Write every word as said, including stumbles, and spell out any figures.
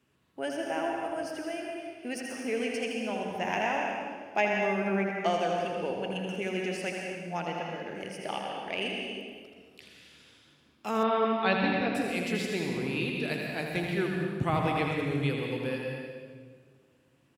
was about, was doing. He was clearly taking all that out by murdering other people when he clearly just, like, wanted to murder his daughter, right? Um, I think that's an interesting read. I, I think you're probably giving the movie a little bit